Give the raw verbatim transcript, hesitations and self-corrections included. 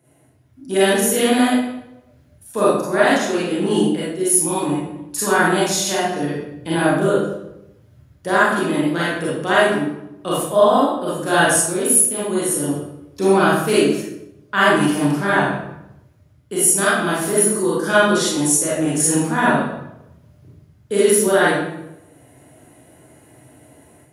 You understand that? For graduating me at this moment to our next chapter in our book, documented like the Bible of all of God's grace and wisdom through my faith, I make him proud. It's not my physical accomplishments that makes him proud. It is what I